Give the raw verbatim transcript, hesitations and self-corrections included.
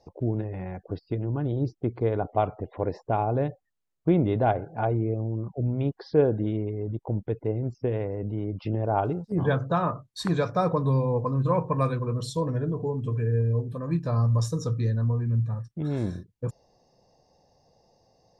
alcune questioni umanistiche, la parte forestale, quindi dai, hai un, un mix di, di competenze di generali, In no? realtà, sì, in realtà quando, quando mi trovo a parlare con le persone mi rendo conto che ho avuto una vita abbastanza piena e movimentata. Mm,